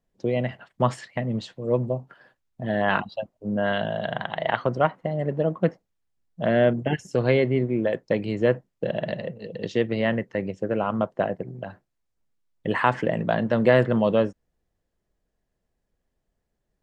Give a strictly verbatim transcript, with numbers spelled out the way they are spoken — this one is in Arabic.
يعني إحنا في مصر يعني مش في أوروبا، آه، عشان آه، آخد راحتي يعني للدرجة دي. آه، بس وهي دي التجهيزات، آه، شبه يعني التجهيزات العامة بتاعت ال- الحفلة. يعني بقى أنت مجهز للموضوع